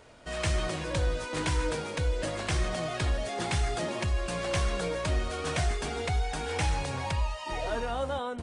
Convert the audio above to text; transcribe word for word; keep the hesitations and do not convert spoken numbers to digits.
Yaralan